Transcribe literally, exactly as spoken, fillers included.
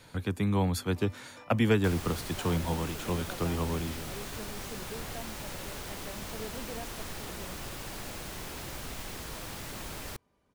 marketingovom svete, aby vedeli proste, čo im hovorí človek, ktorý hovorí.